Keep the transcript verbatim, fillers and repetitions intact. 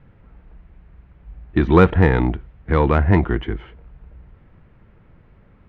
His left hand held a handkerchief.